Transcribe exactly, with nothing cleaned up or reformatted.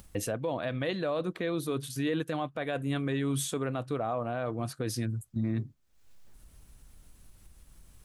Esse é bom, é melhor do que os outros. E ele tem uma pegadinha meio sobrenatural, né? Algumas coisinhas assim.